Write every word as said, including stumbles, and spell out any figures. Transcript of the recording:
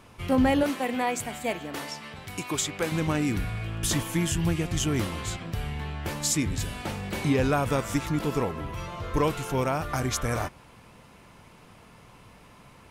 Το μέλλον περνάει στα χέρια μας. εικοστή πέμπτη Μαΐου. Ψηφίζουμε για τη ζωή μας. ΣΥΡΙΖΑ. Η Ελλάδα δείχνει το δρόμο. Πρώτη φορά αριστερά.